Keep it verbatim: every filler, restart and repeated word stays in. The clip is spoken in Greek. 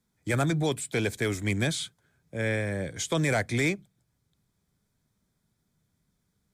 για να μην πω τους τελευταίους μήνες, ε, στον Ηρακλή.